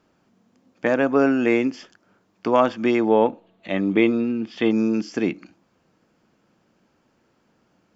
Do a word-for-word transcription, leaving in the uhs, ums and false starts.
Pebble Lanes Tuas Bay Walk and Ban San Street